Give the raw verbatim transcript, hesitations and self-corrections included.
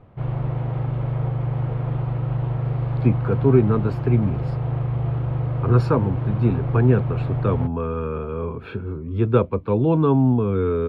к которой надо стремиться. А на самом-то деле понятно, что там э, еда по талонам, э,